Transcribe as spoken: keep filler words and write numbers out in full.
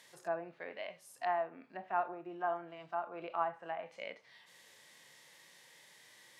was going through this. Um, they felt really lonely and felt really isolated.